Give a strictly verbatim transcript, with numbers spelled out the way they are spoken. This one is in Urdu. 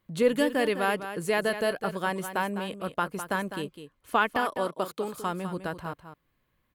جرگہ کا رواج زیادہ تر افغانستان میں اور پاکستان کے فاٹا اور پختونخوا میں ہوتا تھا۔